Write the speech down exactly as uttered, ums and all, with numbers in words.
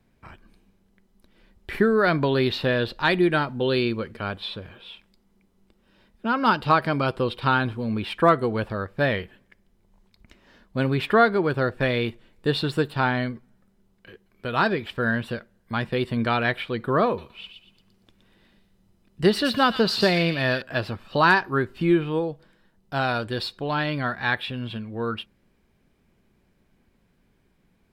Pure unbelief says, I do not believe what God says. And I'm not talking about those times when we struggle with our faith. When we struggle with our faith, this is the time that I've experienced that my faith in God actually grows. This is not the same as, as a flat refusal of displaying our actions and words.